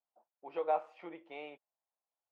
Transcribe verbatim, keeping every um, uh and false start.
ou jogasse Shuriken.